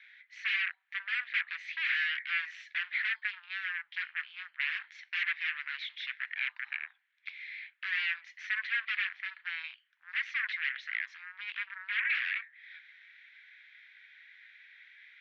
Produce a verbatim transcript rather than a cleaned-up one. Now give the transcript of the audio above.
See, the main focus here is I'm helping you get what you want out of your relationship with alcohol. And sometimes I don't think we listen to ourselves and we ignore